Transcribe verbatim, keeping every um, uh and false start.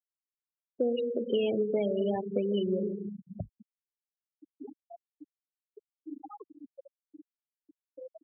First again day of the year.